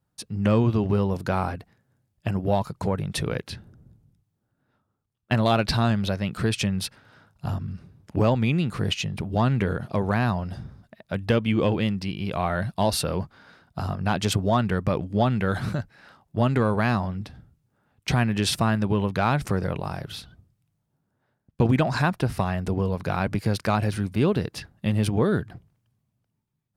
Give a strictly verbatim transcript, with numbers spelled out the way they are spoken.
know the will of God and walk according to it. And a lot of times I think Christians, um, well-meaning Christians, wander around, uh, W O N D E R also, um, not just wander, but wonder, wander around trying to just find the will of God for their lives. But we don't have to find the will of God because God has revealed it in His Word.